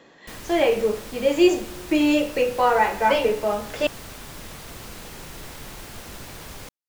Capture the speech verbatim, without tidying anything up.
So that you do, there's this big paper, right, graph paper.